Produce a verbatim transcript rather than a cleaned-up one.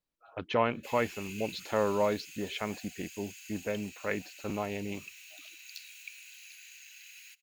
A giant python once terrorized the Ashanti people, who then prayed to Nyeni.